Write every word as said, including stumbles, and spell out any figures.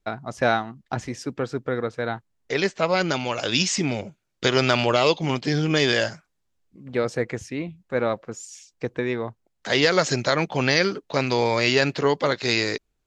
o sea, así súper, súper grosera. Él estaba enamoradísimo, pero enamorado como no tienes una idea. Yo sé que sí, pero pues, ¿qué te digo? A ella la sentaron con él cuando ella entró para que